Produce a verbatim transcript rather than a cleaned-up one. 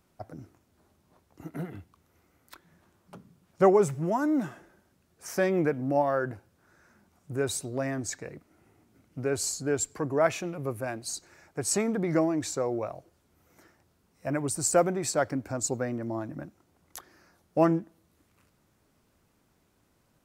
happen. There was one thing that marred this landscape, this, this progression of events that seemed to be going so well, and it was the seventy-second Pennsylvania Monument. On